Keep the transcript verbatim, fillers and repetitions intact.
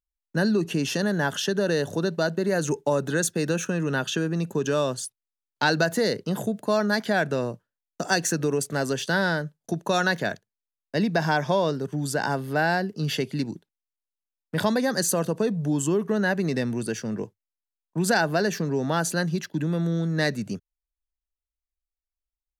نه لوکیشن نقشه داره، خودت باید بری از رو آدرس پیداش کنی، رو نقشه ببینی کجاست. البته این خوب کار نکرده، تا عکس درست نذاشتن خوب کار نکرد، ولی به هر حال روز اول این شکلی بود. میخوام بگم استارتاپ های بزرگ رو نبینید امروزشون رو. روز اولشون رو ما اصلا هیچ کدوممون ندیدیم.